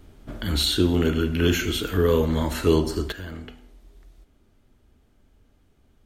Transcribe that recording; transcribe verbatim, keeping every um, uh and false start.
and soon a delicious aroma filled the tent.